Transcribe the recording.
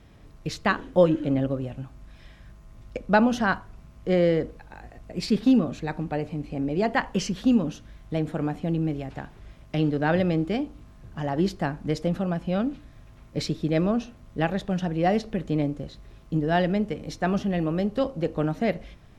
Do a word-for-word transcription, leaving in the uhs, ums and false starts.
está hoy en el Gobierno. Vamos a... Eh, exigimos la comparecencia inmediata, exigimos la información inmediata e indudablemente, a la vista de esta información, exigiremos las responsabilidades pertinentes. Indudablemente, estamos en el momento de conocer